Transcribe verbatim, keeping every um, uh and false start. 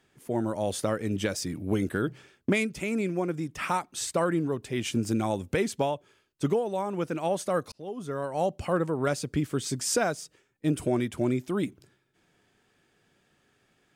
former All-Star in Jesse Winker, maintaining one of the top starting rotations in all of baseball to go along with an All-Star closer are all part of a recipe for success in twenty twenty-three.